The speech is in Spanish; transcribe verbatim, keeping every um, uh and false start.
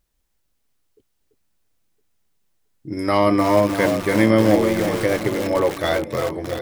No, no, que yo ni me moví, yo me quedé aquí mismo local, pero como